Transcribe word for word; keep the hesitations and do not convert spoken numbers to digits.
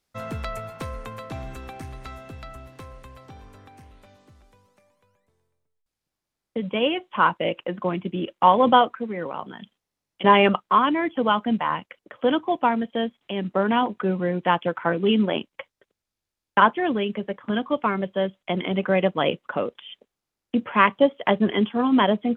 Today's topic is going to be all about career wellness, and I am honored to welcome back clinical pharmacist and burnout guru, Doctor Carlene Link. Doctor Link is a clinical pharmacist and integrative life coach. She practiced as an internal medicine